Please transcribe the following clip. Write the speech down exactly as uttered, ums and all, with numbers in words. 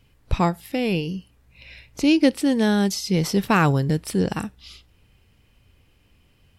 Parfait 这一个字呢其实也是法文的字啦，